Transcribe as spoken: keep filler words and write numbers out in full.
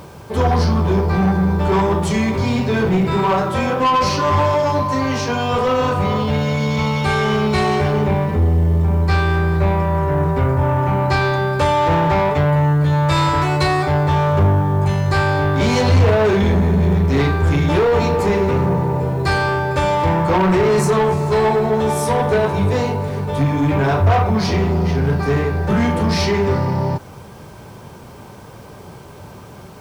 Ton joue debout, quand tu guides mes doigts, tu m'enchantes et je revis. Il y a eu des priorités. Quand les enfants sont arrivés, tu n'as pas bougé, je ne t'ai plus touché.